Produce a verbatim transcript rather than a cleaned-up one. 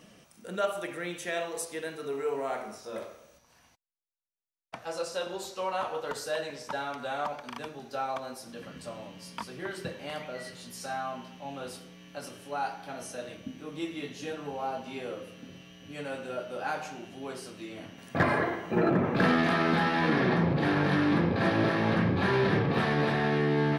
enough of the green channel, let's get into the real rocking stuff. As I said, we'll start out with our settings down, down, and then we'll dial in some different tones. So here's the amp as it should sound, almost as a flat kind of setting. It'll give you a general idea of, you know, the, the actual voice of the amp.